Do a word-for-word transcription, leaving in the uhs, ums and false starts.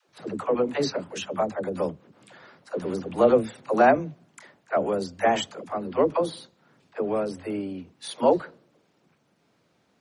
So the Korban Pesach was Shabbat HaGadol. So there was the blood of the lamb that was dashed upon the doorposts. There was the smoke